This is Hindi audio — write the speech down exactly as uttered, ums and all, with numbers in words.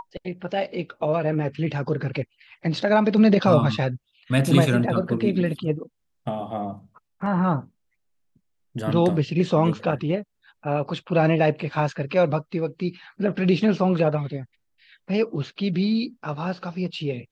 एक पता है, एक और है मैथिली ठाकुर करके, इंस्टाग्राम पे तुमने देखा होगा हाँ, शायद। वो मैथिली मैथिली शरण ठाकुर ठाकुर करके भी एक थी। लड़की है जो, हाँ हाँ, हाँ हाँ, जो जानता हूँ। बेसिकली सॉन्ग्स देखा है। गाती है, अ, कुछ पुराने टाइप के खास करके, और भक्ति वक्ति मतलब ट्रेडिशनल सॉन्ग ज्यादा होते हैं। भाई उसकी भी आवाज काफी अच्छी है।